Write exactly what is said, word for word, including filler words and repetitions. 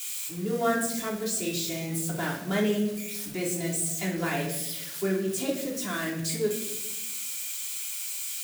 nuanced conversations about money, business, and life, where we take the time to